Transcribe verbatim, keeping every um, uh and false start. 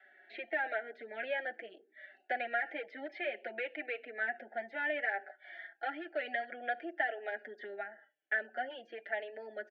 સીતામાં હજુ મળ્યા નથી. તને માથે જૂ છે તો બેઠી બેઠી માથું ખંજવાળે રાખ. અહીં કોઈ નવરું નથી તારું માથું જોવા. આમ કહી જેઠાણી મોં